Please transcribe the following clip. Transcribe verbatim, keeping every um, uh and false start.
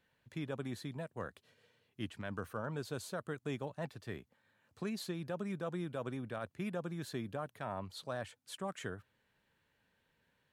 P W C Network. Each member firm is a separate legal entity. Please see w w w dot p w c dot com slash structure